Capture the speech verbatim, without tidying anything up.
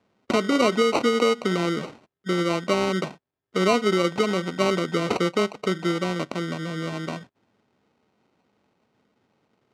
Kabila gy'osinga okumanya be Baganda era buli ajja mu Buganda gy'asooka okutegeera nga tannamanya ndala.